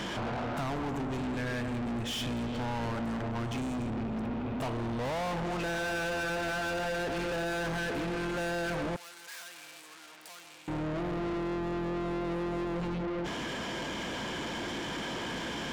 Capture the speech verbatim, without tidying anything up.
أعوذ بالله من الشيطان الرجيم. الله لا إله إلا هو